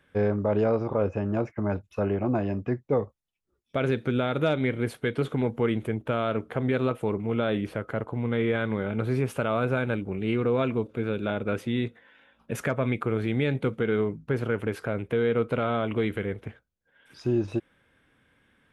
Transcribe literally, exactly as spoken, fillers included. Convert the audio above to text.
en varias reseñas que me salieron ahí en TikTok. Parce, pues la verdad, mis respetos como por intentar cambiar la fórmula y sacar como una idea nueva. No sé si estará basada en algún libro o algo, pues la verdad sí escapa mi conocimiento, pero pues refrescante ver otra, algo diferente. Sí, sí.